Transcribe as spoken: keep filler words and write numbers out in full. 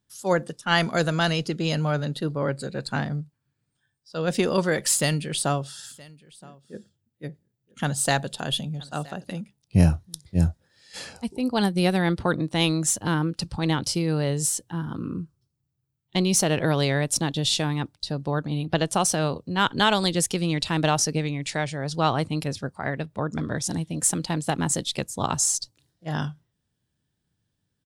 afford the time or the money to be in more than two boards at a time. So if you overextend yourself, extend yourself, you're, you're kind of sabotaging yourself, kind of sabotage. I think. Yeah, yeah. I think one of the other important things um, to point out too is, um, and you said it earlier, it's not just showing up to a board meeting, but it's also not not only just giving your time, but also giving your treasure as well, I think is required of board members. And I think sometimes that message gets lost. Yeah.